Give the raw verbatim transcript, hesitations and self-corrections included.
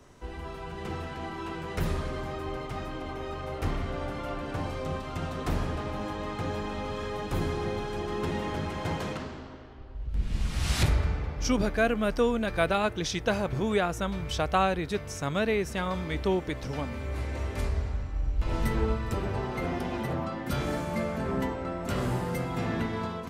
शुभकर्मतो न कदा क्लिशितः भूयासं शतारिजित् समरे स्यां मितोऽपि ध्रुवम्।